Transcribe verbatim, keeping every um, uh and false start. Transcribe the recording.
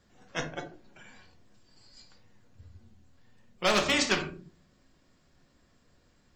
Well, the Feast of